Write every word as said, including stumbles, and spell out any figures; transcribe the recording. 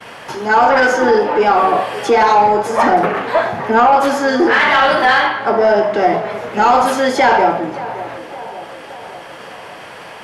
然后这个是表加 O 支撑，然后这是表支撑，啊不对，然后这是下表皮。